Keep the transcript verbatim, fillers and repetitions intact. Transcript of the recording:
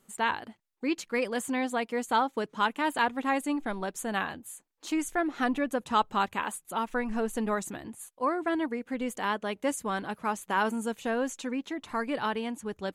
instead. Reach great listeners like yourself with podcast advertising from Libsyn Ads. Choose from hundreds of top podcasts offering host endorsements, or run a reproduced ad like this one across thousands of shows to reach your target audience with Libsyn